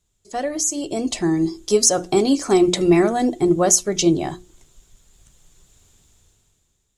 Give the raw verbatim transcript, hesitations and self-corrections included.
The Confederacy in turn gives up any claim to Maryland and West Virginia.